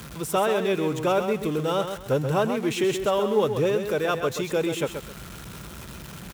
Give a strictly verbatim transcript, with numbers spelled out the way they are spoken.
વ્યવસાય અને રોજગારની તુલના ધંધાની વિશેષતાઓનું અધ્યયન કર્યા પછી કરી શકાય.